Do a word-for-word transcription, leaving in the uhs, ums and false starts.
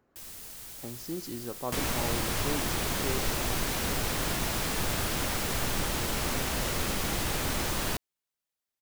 And since it's a public holiday, so it's okay.